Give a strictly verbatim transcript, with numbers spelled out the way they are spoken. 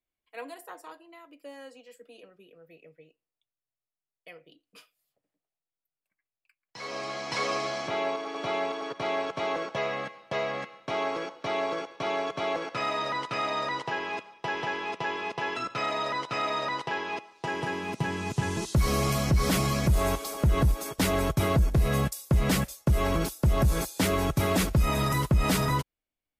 And I'm going to stop talking now because you just repeat and repeat and repeat and repeat and repeat.